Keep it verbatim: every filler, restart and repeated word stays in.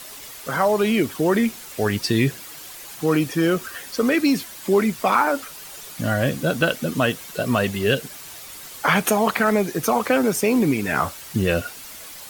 How old are you? forty? forty-two. forty-two. So maybe he's forty-five. All right. That that that might that might be it. It's all kind of it's all kind of the same to me now. Yeah.